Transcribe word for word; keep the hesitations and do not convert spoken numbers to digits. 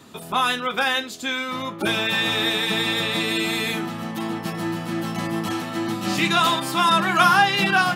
a fine revenge to pay. She goes for a ride on